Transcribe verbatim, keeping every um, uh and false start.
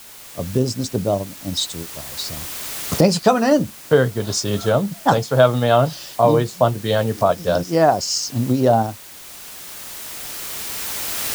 of Business Development and Stuart Rice. So thanks for coming in. Very good to see you, Jim. Thanks for having me on. Always fun to be on your podcast. Yes. And we, uh,